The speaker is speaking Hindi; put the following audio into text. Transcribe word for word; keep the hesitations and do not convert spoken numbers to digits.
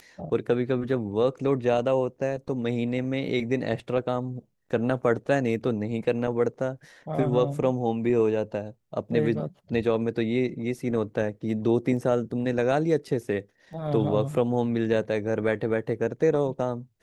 और कभी कभी जब वर्कलोड ज्यादा होता है तो महीने में एक दिन एक्स्ट्रा काम करना पड़ता है, नहीं तो नहीं करना पड़ता। हाँ फिर वर्क हाँ, फ्रॉम होम भी हो जाता है अपने सही भी। बात। अपने जॉब में तो ये ये सीन होता है कि दो तीन साल तुमने लगा लिया अच्छे से, हाँ तो वर्क हाँ, फ्रॉम होम मिल जाता है, घर बैठे बैठे करते रहो काम।